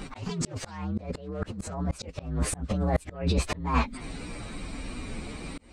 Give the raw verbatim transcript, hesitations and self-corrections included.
I think you'll find that they will console Mister Finn with something less gorgeous than that.